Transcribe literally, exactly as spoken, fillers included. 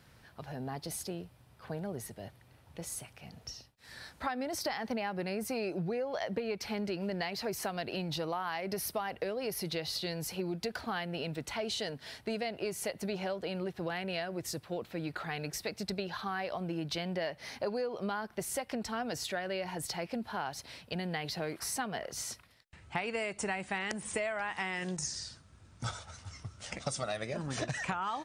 of Her Majesty Queen Elizabeth the Second. Prime Minister Anthony Albanese will be attending the NATO summit in July, despite earlier suggestions he would decline the invitation. The event is set to be held in Lithuania, with support for Ukraine expected to be high on the agenda. It will mark the second time Australia has taken part in a NATO summit. Hey there, Today fans, Sarah and... What's my name again? Oh my God. Carl.